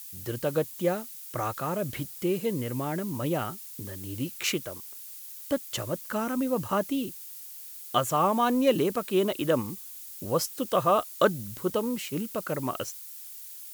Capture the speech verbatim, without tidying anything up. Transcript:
द्रुतगत्या प्राकारभित्तेः निर्माणं मया न निरीक्षितम्, तत् चमत्कारमिव भाति! असामान्यलेपकेन इदं वस्तुतः अद्भुतं शिल्पकर्म अस्ति।